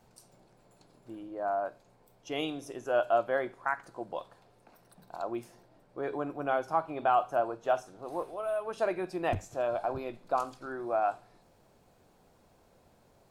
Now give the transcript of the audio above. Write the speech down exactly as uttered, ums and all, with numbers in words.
the uh, James is a, a very practical book. Uh, we've we, when when I was talking about uh, with Justin, what, what, what should I go to next? Uh, we had gone through uh,